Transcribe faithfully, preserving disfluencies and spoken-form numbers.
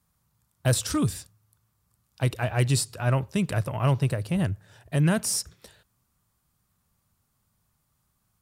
as truth. I, I, I just, I don't think, I, th I don't think I can. And that's,